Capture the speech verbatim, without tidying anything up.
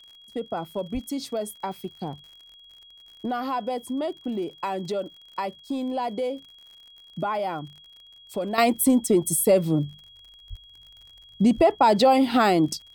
newspaper for British West Africa. Na Herbert Macaulay and John Akinlade buy am for nineteen twenty-seven. The paper join hand